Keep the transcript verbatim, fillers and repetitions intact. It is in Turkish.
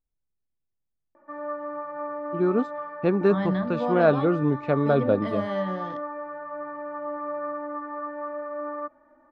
Biliyoruz. Hem de toplu Aynen. Bu taşıma aralar ayarlıyoruz. Mükemmel benim bence. eee